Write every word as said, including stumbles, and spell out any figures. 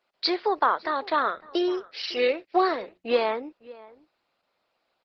支付宝到账一十万元。